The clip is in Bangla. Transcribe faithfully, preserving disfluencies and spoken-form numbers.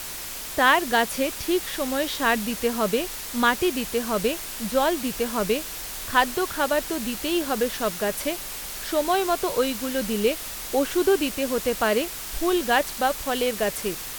তার গাছে ঠিক সময়ে সার দিতে হবে, মাটি দিতে হবে, জল দিতে হবে, খাদ্য খাবার তো দিতেই হবে সব গাছে, সময়মতো ওইগুলো দিলে ওষুধও দিতে হতে পারে ফুল গাছ বা ফলের গাছে।